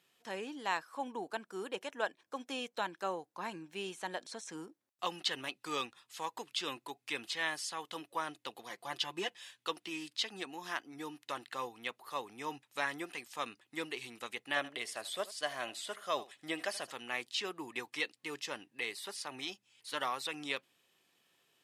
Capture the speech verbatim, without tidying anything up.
thấy là không đủ căn cứ để kết luận công ty Toàn Cầu có hành vi gian lận xuất xứ. Ông Trần Mạnh Cường, Phó Cục trưởng Cục Kiểm tra sau thông quan Tổng cục Hải quan cho biết, công ty trách nhiệm hữu hạn nhôm Toàn Cầu nhập khẩu nhôm và nhôm thành phẩm, nhôm địa hình vào Việt Nam để sản xuất ra hàng xuất khẩu, nhưng các sản phẩm này chưa đủ điều kiện tiêu chuẩn để xuất sang Mỹ. Do đó, doanh nghiệp